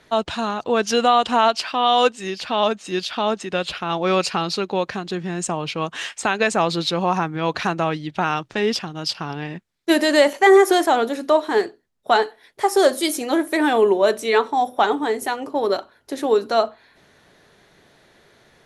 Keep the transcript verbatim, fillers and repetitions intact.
哦，他，我知道他超级超级超级的长，我有尝试过看这篇小说，三个小时之后还没有看到一半，非常的长诶。对对对，但他所有的小说就是都很环，他所有的剧情都是非常有逻辑，然后环环相扣的，就是我觉得